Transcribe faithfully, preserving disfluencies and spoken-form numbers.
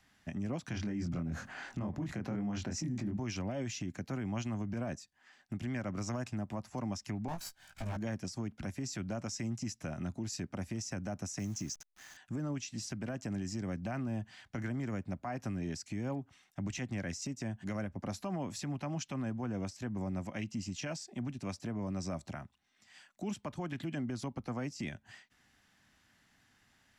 не роскошь для избранных, но путь, который может осилить любой желающий, и который можно выбирать. Например, образовательная платформа Skillbox предлагает освоить профессию дата-сайентиста на курсе «Профессия дата-сайентист». Вы научитесь собирать и анализировать данные, программировать на Python и эс кью эль, обучать нейросети, говоря по-простому, всему тому, что наиболее востребовано в ай ти сейчас и будет востребовано завтра. Курс подходит людям без опыта в ай ти.